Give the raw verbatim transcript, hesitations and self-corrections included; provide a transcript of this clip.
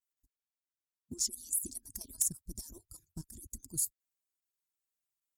уже ездили на колесах по дорогам, покрытым густой